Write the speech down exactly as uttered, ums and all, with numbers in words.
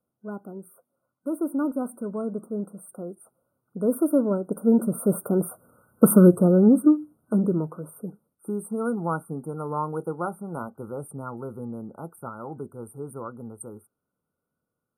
weapons. This is not just a war between two states. This is a war between two systems, authoritarianism and democracy. She's here in Washington along with a Russian activist now living in exile because his organization